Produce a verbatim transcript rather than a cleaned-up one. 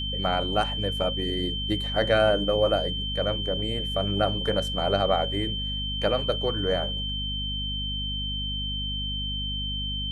مع اللحن، فبيديك حاجة اللي هو لا الكلام جميل، فأنا لا ممكن أسمع لها بعدين. الكلام ده كله يعني.